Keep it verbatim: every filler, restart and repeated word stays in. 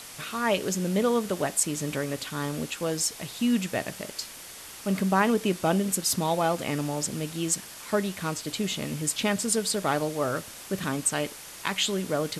high, it was in the middle of the wet season during the time, which was a huge benefit. When combined with the abundance of small wild animals and McGee's hardy constitution, his chances of survival were, with hindsight, actually relatively